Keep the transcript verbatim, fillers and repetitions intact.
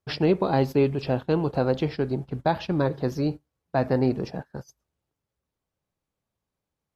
آشنایی با اجزای دوچرخه متوجه شدیم که بخش مرکزی بدنهی دوچرخه است.